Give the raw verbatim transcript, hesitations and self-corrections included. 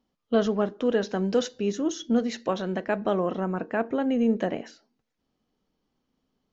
Les obertures d'ambdós pisos no disposen de cap valor remarcable ni d'interès.